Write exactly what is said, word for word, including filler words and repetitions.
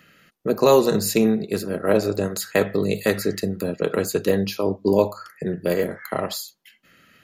The closing scene is the residents happily exiting the residential block in their cars.